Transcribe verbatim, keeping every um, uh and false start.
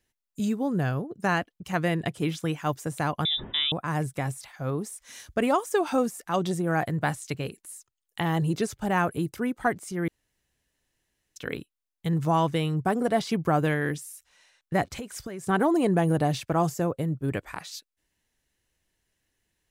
You will know that Kevin occasionally helps us out on the show as guest host, but he also hosts Al Jazeera Investigates. And he just put out a three-part series involving Bangladeshi brothers that takes place not only in Bangladesh, but also in Budapest.